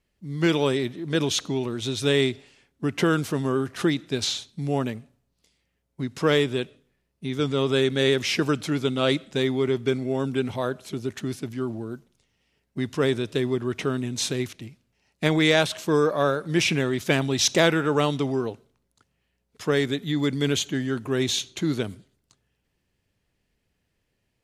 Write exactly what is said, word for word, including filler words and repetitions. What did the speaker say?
middle age, middle schoolers as they return from a retreat this morning. We pray that even though they may have shivered through the night, they would have been warmed in heart through the truth of your word. We pray that they would return in safety. And we ask for our missionary family scattered around the world. Pray that you would minister your grace to them.